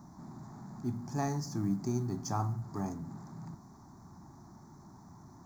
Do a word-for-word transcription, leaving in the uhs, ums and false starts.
It plans to retain the Jump brand.